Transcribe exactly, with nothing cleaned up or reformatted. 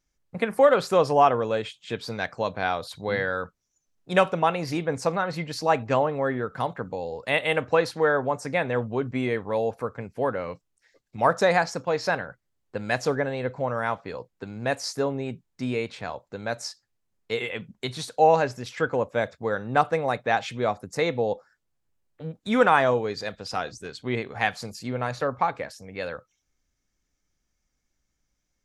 And Conforto still has a lot of relationships in that clubhouse where, mm-hmm. you know, if the money's even, sometimes you just like going where you're comfortable. And, and a place where, once again, there would be a role for Conforto. Marte has to play center. The Mets are going to need a corner outfield. The Mets still need D H help. The Mets, it, it just all has this trickle effect where nothing like that should be off the table. You and I always emphasize this. We have since you and I started podcasting together.